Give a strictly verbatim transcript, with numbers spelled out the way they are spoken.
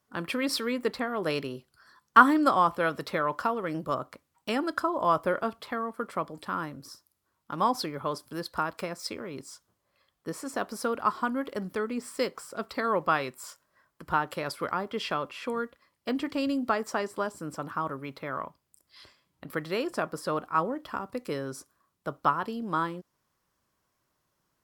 I'm Teresa Reed, the Tarot Lady. I'm the author of the Tarot Coloring Book and the co-author of Tarot for Troubled Times. I'm also your host for this podcast series. This is episode one hundred thirty-six of Tarot Bites, the podcast where I dish out short, entertaining bite-sized lessons on how to read tarot. And for today's episode, our topic is the body, mind,